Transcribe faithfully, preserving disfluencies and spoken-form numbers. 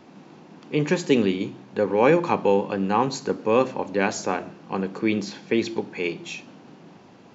Interestingly, the royal couple announced the birth of their son on the Queen's Facebook page.